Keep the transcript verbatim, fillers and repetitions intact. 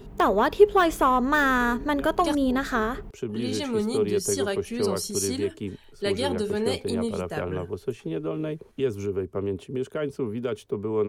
แต่ว่าที่พลอยซ้อมมามันก็ตรงนี้นะคะ L'hégémonie de Syracuse en Sicile, la guerre devenait inévitable. Jest w żywej pamięci mieszkańców, widać to było